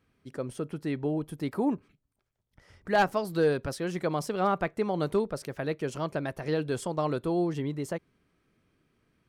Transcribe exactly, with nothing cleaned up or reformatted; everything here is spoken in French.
Et comme ça, tout est beau, tout est cool. Puis là, à force de... Parce que là, j'ai commencé vraiment à pacter mon auto parce qu'il fallait que je rentre le matériel de son dans l'auto. J'ai mis des sacs